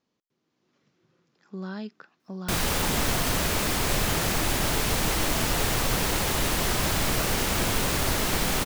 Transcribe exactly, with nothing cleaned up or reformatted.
лайк лайк